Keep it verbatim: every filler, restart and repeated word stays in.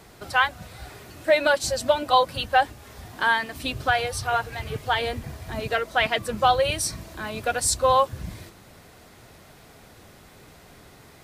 the time. Pretty much there's one goalkeeper and a few players, however many are playing. Uh, you've got to play heads and volleys, uh, you've got to score.